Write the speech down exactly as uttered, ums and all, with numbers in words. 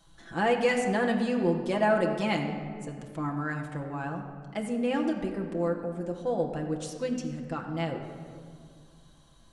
"I guess none of you will get out again," said the farmer after a while, as he nailed a bigger board over the hole by which Squinty had gotten out.